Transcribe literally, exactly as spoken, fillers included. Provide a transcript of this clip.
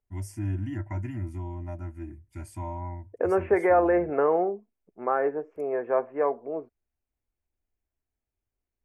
Você lia quadrinhos ou nada a ver? É só Eu não questão cheguei a pessoal ler, mesmo? não, mas assim, eu já vi alguns